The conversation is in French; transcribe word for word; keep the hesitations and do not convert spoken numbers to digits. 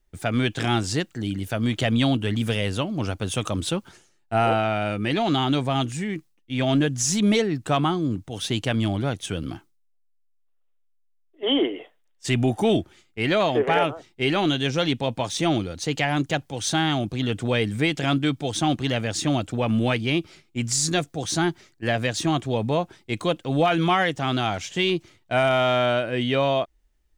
fameux transit, les, les fameux camions de livraison, moi j'appelle ça comme ça. Euh, oh. Mais là, on en a vendu, et on a dix mille commandes pour ces camions-là actuellement. Hi. C'est beaucoup. Et là, on C'est parle. Vraiment. Et là, on a déjà les proportions. Là. Tu sais, quarante-quatre pour cent ont pris le toit élevé, trente-deux pour cent ont pris la version à toit moyen et dix-neuf pour cent la version à toit bas. Écoute, Walmart en a acheté. Il euh, y a